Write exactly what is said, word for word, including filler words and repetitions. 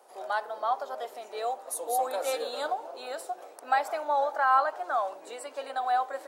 O Magno Malta já defendeu o interino, isso, mas tem uma outra ala que não. Dizem que ele não é o prefeito.